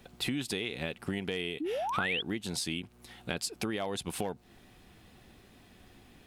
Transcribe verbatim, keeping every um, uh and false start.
Tuesday at Green Bay Hyatt Regency. That's three hours before